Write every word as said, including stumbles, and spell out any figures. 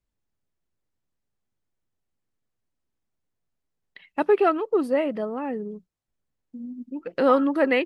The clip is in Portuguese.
É porque eu nunca usei da Lilo. Nunca- Eu nunca nem